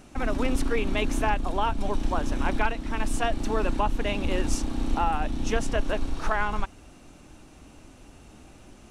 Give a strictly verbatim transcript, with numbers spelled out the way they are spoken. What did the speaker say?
Having a windscreen makes that a lot more pleasant. I've got it kind of set to where the buffeting is uh, just at the crown of my